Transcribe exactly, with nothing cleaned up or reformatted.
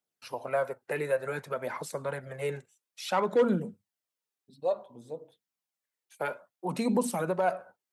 شغلها، فبالتالي ده دلوقتي بقى بيحصل ضرايب منين؟ الشعب كله. بالظبط بالظبط. ف... وتيجي تبص على ده بقى،